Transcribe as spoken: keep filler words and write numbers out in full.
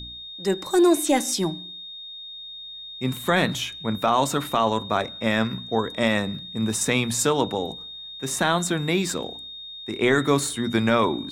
De prononciation. In French, when vowels are followed by M or N in the same syllable, the sounds are nasal. The air goes through the nose.